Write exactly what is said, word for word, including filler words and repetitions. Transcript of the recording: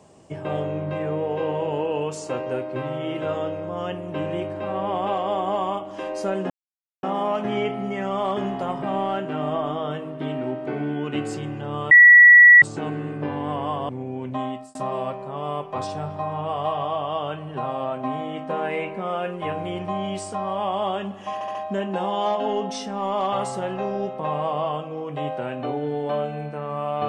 Ihang Diyos at dakilang manlilikha, sa langit niyang tahanan, pinupurit sinasamba. Ngunit sa kapasyahan, langit ay kanyang nilisan. Nanaog siya sa lupa, ngunit ano ang